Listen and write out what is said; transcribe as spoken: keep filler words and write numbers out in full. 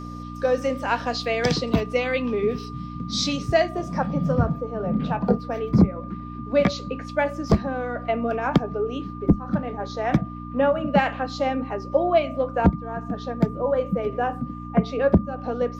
goes into Achashverosh in her daring move. She says this Kapitel of Tehillim, chapter twenty-two, which expresses her emunah, her belief, bitachon in Hashem, knowing that Hashem has always looked after us, Hashem has always saved us, and she opens up her lips